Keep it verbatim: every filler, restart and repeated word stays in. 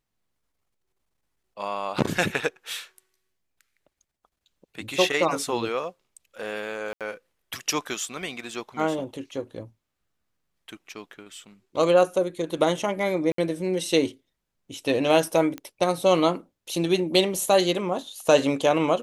Aa. Peki Çok şey nasıl şanslıyım. oluyor? Ee, Türkçe okuyorsun değil mi? İngilizce okumuyorsun. Aynen Türkçe okuyorum. Türkçe okuyorsun. O biraz tabii kötü. Ben şu an kanka benim hedefim bir şey. İşte üniversitem bittikten sonra şimdi benim, benim bir staj yerim var. Staj imkanım var.